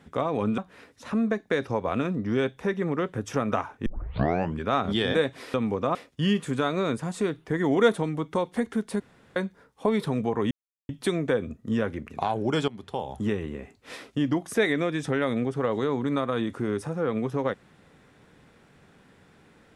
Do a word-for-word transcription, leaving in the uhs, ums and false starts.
원당 삼백 배 더 많은 유해 폐기물을 배출한다. 입니다. 그런데 예. 전보다 이 주장은 사실 되게 오래 전부터 팩트체크된 허위 정보로 입증된 이야기입니다. 아, 오래 전부터? 예, 예. 이 녹색 에너지 전략 연구소라고요. 우리나라 이 그 사설 연구소가